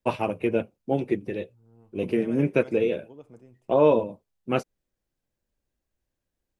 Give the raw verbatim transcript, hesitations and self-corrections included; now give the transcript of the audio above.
صحراء كده ممكن تلاقي. مم. طب لكن دي ان انت مدينة تلاقيها، موجودة في مدينتي. اه،